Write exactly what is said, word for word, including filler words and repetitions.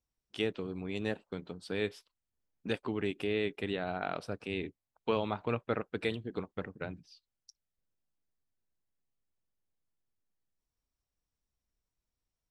quieto y muy enérgico, entonces descubrí que quería, o sea, que puedo más con los perros pequeños que con los perros grandes.